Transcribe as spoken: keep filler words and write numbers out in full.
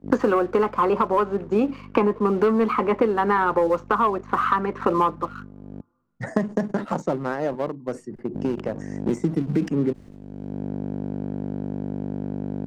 بس اللي قلت لك عليها باظت دي كانت من ضمن الحاجات اللي انا بوظتها واتفحمت في المطبخ. حصل معايا برضه بس في الكيكه، نسيت البيكنج